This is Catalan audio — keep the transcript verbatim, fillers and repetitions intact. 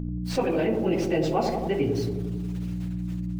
Sobretot un extens bosc de pins.